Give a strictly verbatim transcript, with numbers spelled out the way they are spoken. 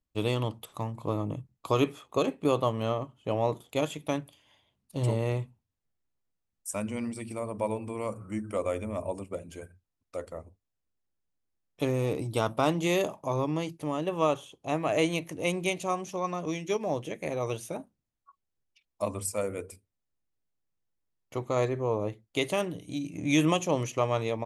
Bence de yanılttı kanka yani. Garip, garip bir adam ya. Yamal gerçekten Çok. ee, Sence önümüzdeki yıllarda Ballon d'Or'a büyük bir aday değil mi? Alır bence. Mutlaka. ee, ya bence alma ihtimali var. Ama en yakın, en genç almış olan oyuncu mu olacak eğer alırsa? Alırsa evet. Çok ayrı bir olay. Geçen yüz maç olmuş Lamine Yamal.